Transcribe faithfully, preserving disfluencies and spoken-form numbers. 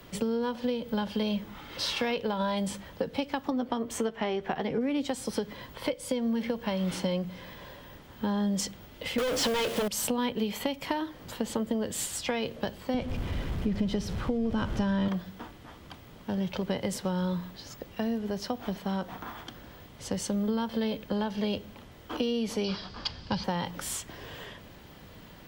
It's lovely, lovely straight lines that pick up on the bumps of the paper, and it really just sort of fits in with your painting. And if you want to make them slightly thicker for something that's straight but thick, you can just pull that down a little bit as well. Just go over the top of that. So some lovely, lovely, easy effects.